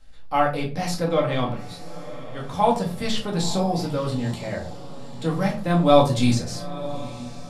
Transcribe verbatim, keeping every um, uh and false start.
are a pescador de hombres. You're called to fish for the souls of those in your care. Direct them well to Jesus.